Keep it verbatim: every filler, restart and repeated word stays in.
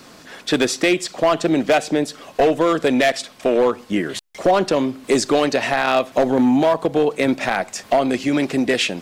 to the state's quantum investments over the next four years. Quantum is going to have a remarkable impact on the human condition.